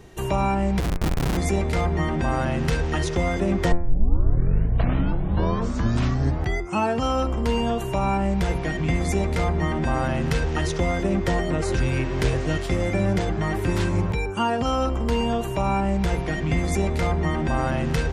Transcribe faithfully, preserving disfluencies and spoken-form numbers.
Find music on my mind. I'm strutting back. I look real fine. I've got music on my mind. I'm strutting down the street with a kitten at my feet. I look real fine. I've got music on my mind.